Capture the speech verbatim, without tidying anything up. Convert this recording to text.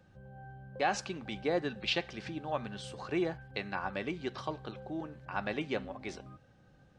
جاسكينج بيجادل بشكل فيه نوع من السخرية إن عملية خلق الكون عملية معجزة،